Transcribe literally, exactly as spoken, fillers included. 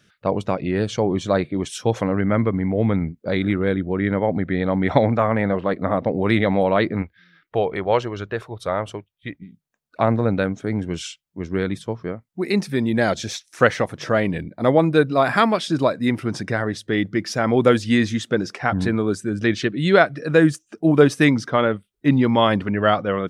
that was that year. So it was like, it was tough. And I remember my mum and Ailey really worrying about me being on my own down here. And I was like, nah, don't worry, I'm all right. And, but it was, it was a difficult time. So handling them things was, was really tough, yeah. We're interviewing you now, just fresh off of training. And I wondered, like, how much does like the influence of Gary Speed, Big Sam, all those years you spent as captain, mm. all those, those leadership, are you at those, all those things kind of in your mind when you're out there on the